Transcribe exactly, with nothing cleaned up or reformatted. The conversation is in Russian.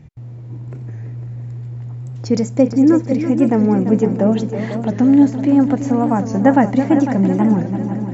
Через пять минут приходи домой, будет дождь, потом не успеем поцеловаться. Давай, приходи ко мне домой.